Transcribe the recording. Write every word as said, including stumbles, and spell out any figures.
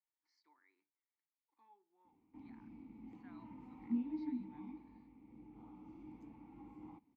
story. Oh, whoa. Yeah. So, okay, let me show you about